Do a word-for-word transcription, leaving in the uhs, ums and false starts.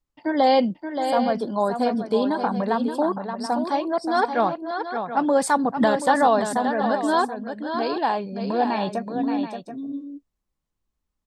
nó lên, xong rồi chị ngồi thêm một tí nữa khoảng mười lăm phút, xong thấy ngớt ngớt rồi. Nó mưa xong một đợt đó rồi, xong rồi ngớt ngớt. Đấy là mưa này chắc mưa này chắc